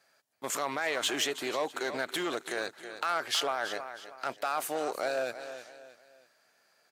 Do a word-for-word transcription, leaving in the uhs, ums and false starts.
Mevrouw Meijers, u zit hier ook uh, natuurlijk uh, aangeslagen aan tafel. Uh,